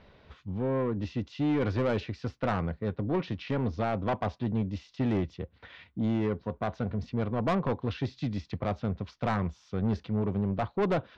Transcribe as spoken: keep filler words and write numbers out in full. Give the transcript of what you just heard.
в десяти развивающихся странах. Это больше, чем за два последних десятилетия. И вот по оценкам Всемирного банка, около шестьдесят процентов стран с низким уровнем дохода